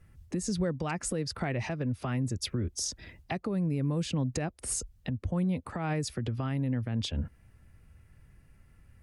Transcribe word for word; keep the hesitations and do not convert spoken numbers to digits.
This is where Black Slave's Cry to Heaven finds its roots, echoing the emotional depths and poignant cries for divine intervention.